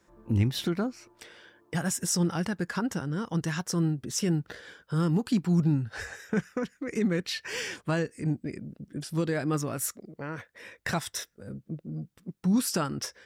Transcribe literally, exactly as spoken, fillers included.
Nimmst du das? Ja, das ist so ein alter Bekannter, ne? Und der hat so ein bisschen äh, Muckibuden-Image, weil in, es wurde ja immer so als äh, Kraft äh, boosternd